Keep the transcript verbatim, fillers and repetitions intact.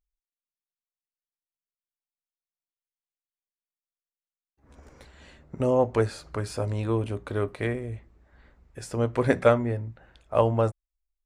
No, pues, pues amigo, yo creo que esto me pone también aún más